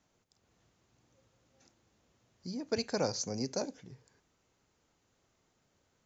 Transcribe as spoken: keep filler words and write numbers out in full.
я прекрасна не так ли